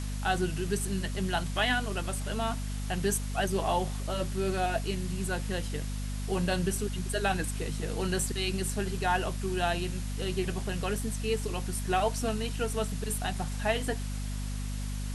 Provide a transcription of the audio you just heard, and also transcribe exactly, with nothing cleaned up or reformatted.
Also du bist in, im Land Bayern oder was auch immer, dann bist du also auch äh, Bürger in dieser Kirche. Und dann bist du in dieser Landeskirche. Und deswegen ist völlig egal, ob du da jeden, äh, jede Woche in den Gottesdienst gehst oder ob du es glaubst oder nicht oder sowas. Du bist einfach Teil dieser